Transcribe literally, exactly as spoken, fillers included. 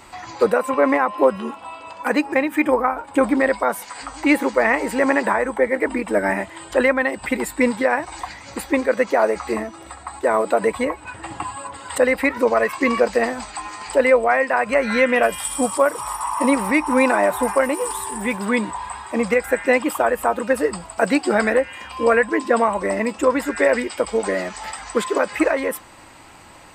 तो दस रुपये में आपको अधिक बेनिफिट होगा, क्योंकि मेरे पास तीस रुपये हैं इसलिए मैंने ढाई रुपये करके बीट लगाए हैं। चलिए मैंने फिर स्पिन किया है, स्पिन करते क्या देखते हैं क्या होता देखिए। चलिए फिर दोबारा स्पिन करते हैं। चलिए वाइल्ड आ गया, ये मेरा सुपर यानी विग विन आया, सुपर नहीं विग विन, यानी देख सकते हैं कि साढ़े सात रुपये से अधिक जो है मेरे वॉलेट में जमा हो गए हैं, यानी चौबीस रुपये अभी तक हो गए हैं। उसके बाद फिर आइए